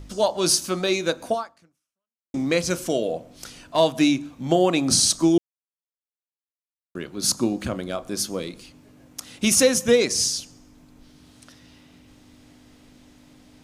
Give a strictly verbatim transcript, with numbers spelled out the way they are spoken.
what was for me the quite confusing metaphor of the morning school. It was school coming up this week. He says this: